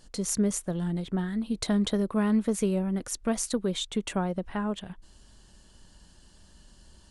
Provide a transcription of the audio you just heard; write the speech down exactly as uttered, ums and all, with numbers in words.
To dismiss the learned man, he turned to the Grand Vizier and expressed a wish to try the powder.